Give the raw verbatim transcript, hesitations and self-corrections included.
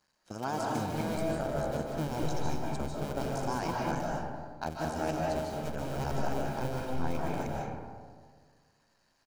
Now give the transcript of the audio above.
For the last few years, I was trying to put on the side. I've decided to, you know, have that high grade.